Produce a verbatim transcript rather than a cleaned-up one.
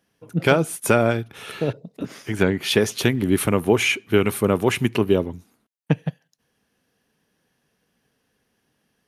Podcast-Zeit. Ich sage, scheiß Schenke, wie von einer Wasch, wie von einer Waschmittelwerbung.